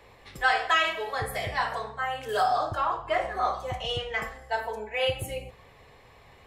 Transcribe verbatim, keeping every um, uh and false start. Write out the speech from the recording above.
Rồi tay của mình sẽ là phần tay lỡ có kết hợp cho em nè, là phần ren xuyên